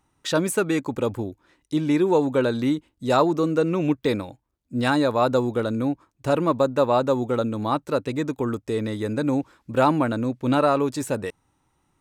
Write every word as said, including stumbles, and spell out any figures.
ಕ್ಷಮಿಸಬೇಕು ಪ್ರಭೂ, ಇಲ್ಲಿರುವವುಗಳಲ್ಲಿ ಯಾವುದೊಂದನ್ನೂ ಮುಟ್ಟೆನೋ ನ್ಯಾಯವಾದವುಗಳನ್ನು ಧರ್ಮಬದ್ಧವಾದವುಗಳನ್ನು ಮಾತ್ರ ತೆಗೆದುಕೊಳ್ಳುತ್ತೇನೆ ಎಂದನು ಬ್ರಾಹ್ಮಣನು ಪುನರಾಲೋಚಿಸದೆ